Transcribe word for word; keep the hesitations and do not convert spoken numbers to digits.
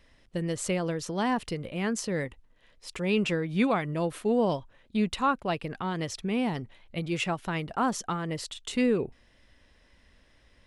Then the sailors laughed and answered, "Stranger, you are no fool. You talk like an honest man, and you shall find us honest too."